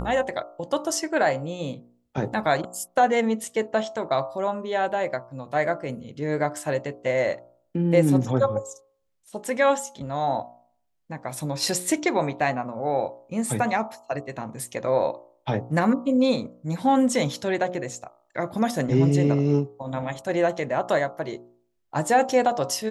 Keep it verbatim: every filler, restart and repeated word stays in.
間ってか一昨年ぐらいに、はい、なんかインスタで見つけた人がコロンビア大学の大学院に留学されてて、で卒業、はいはい、卒業式のなんかその出席簿みたいなのをインスタにアップされてたんですけど、はい、名前に日本人一人だけでした。あ、この人日本人だと、えー、名前一人だけで、あとはやっぱりアジア系だと中